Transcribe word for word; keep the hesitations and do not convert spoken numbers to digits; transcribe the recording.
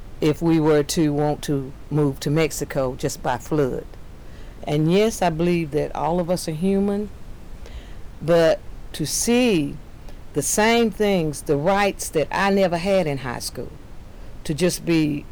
if we were to want to move to Mexico just by flood. And yes, I believe that all of us are human, but to see the same things, the rights that I never had in high school, to just be